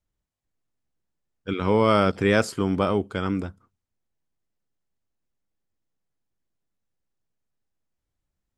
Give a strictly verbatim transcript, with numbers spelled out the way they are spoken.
اللي هو ترياسلون بقى والكلام ده.